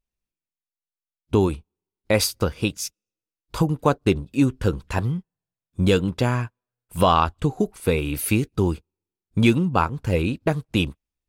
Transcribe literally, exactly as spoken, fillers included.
Tôi, Esther Hicks, thông qua tình yêu thần thánh, nhận ra và thu hút về phía tôi những bản thể đang tìm